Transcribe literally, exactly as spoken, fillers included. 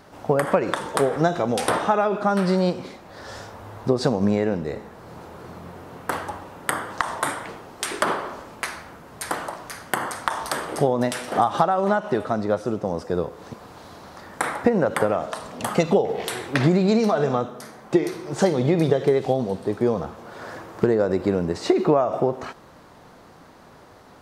こうやっぱりこうなんかもう払う感じにどうしても見えるんで、こうね、あ、払うなっていう感じがすると思うんですけど、ペンだったら結構ギリギリまで待って最後指だけでこう持っていくようなプレーができるんで、シェイクはこう